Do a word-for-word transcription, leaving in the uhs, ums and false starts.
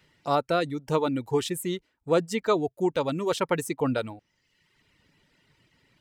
ಆತ ಯುದ್ಧವನ್ನು ಘೋಷಿಸಿ, ವಜ್ಜಿಕ ಒಕ್ಕೂಟವನ್ನು ವಶಪಡಿಸಿಕೊಂಡನು.